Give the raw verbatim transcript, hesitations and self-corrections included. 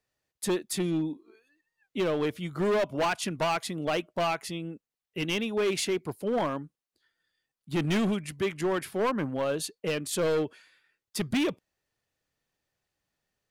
to to you know, if you grew up watching boxing, like boxing in any way, shape, or form, you knew who Big George Foreman was, and so to be a